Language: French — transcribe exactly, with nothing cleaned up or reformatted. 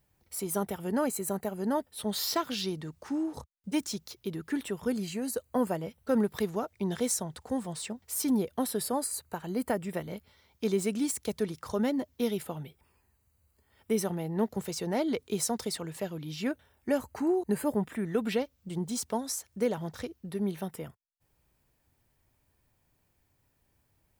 Ces intervenants et ces intervenantes sont chargés de cours d'éthique et de culture religieuse en Valais, comme le prévoit une récente convention signée en ce sens par l'État du Valais et les églises catholiques romaines et réformées. Désormais non confessionnels et centrés sur le fait religieux, leurs cours ne feront plus l'objet d'une dispense dès la rentrée deux mille vingt et un.